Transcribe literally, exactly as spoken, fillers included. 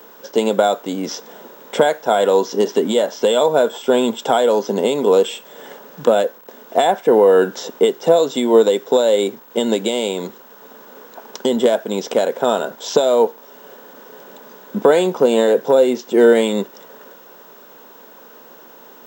The thing about these track titles is that, yes, they all have strange titles in English, but afterwards it tells you where they play in the game in Japanese katakana. So, Brain Cleaner, it plays during